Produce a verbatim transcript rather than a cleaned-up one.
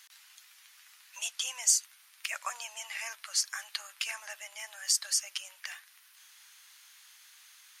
Mi timis, ke oni min helpos antaŭ kiam la veneno estos aginta.